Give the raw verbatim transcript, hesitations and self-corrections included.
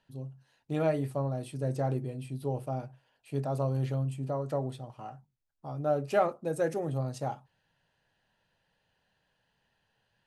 作，另外一方来去在家里边去做饭、去打扫卫生、去照照顾小孩儿啊。那这样，那在这种情况下。